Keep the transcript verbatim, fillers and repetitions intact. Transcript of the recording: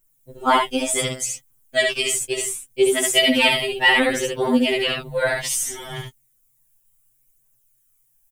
What is it? Like, is, is, is this going to get any better, or is it only going to get worse?